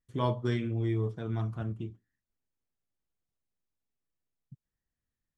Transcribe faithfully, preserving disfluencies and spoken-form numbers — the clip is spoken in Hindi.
फ्लॉप गई मूवी हो सलमान खान की।